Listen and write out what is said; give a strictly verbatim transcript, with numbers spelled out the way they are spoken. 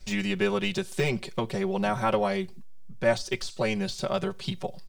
you the ability to think, okay, well, now how do I best explain this to other people?